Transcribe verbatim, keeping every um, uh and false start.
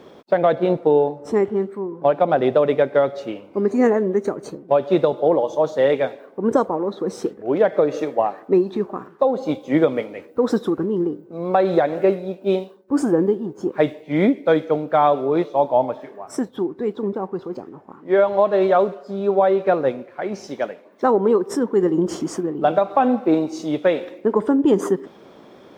親愛天父，親愛天父，我今日嚟到你嘅腳前，我們今天來到你的腳前，我知道保羅所寫嘅，我們知道保羅所寫的每一句說話，每一句話都是主嘅命令，都是主的命令，唔係人嘅意見，不是人的意見，係主對眾教會所講嘅說話，是主對眾教會所講的話，讓我哋有智慧嘅靈，啟示嘅靈，讓我們有智慧的靈，啟示的靈，能夠分辨是非，能夠分辨是非。